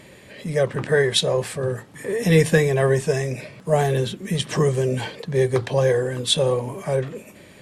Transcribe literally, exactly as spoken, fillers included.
You got to prepare yourself for anything and everything. Ryan is he's proven to be a good player, and so I